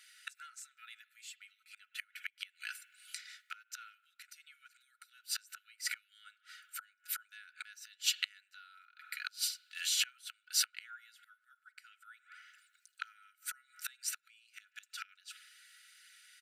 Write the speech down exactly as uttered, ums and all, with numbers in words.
is not somebody that we should be looking up to to begin with. But uh, we'll continue with more clips as the weeks go on from from that message, and uh, just show some some areas where we're recovering uh, from things that we have been taught as well.